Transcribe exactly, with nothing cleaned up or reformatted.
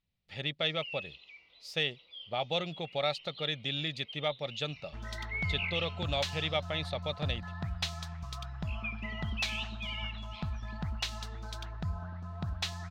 ଫେରିପାଇବା ପରେ ସେ ବାବରଙ୍କୁ ପରାସ୍ତ କରି ଦିଲ୍ଲୀ ଜିତିବା ପର୍ଯ୍ୟନ୍ତ ଚିତ୍ତୋରକୁ ନ ଫେରିବା ପାଇଁ ଶପଥ ନେଇଥିଲେ।